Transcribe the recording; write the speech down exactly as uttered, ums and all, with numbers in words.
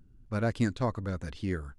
but I can't talk about that here.